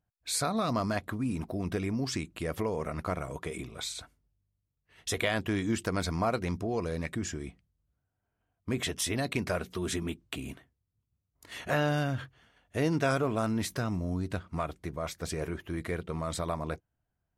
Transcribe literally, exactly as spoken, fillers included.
Salama McQueen kuunteli musiikkia Floran karaokeillassa. Se kääntyi ystävänsä Martin puoleen ja kysyi, mikset sinäkin tarttuisi mikkiin? Ää, en tahdo lannistaa muita, Martti vastasi ja ryhtyi kertomaan Salamalle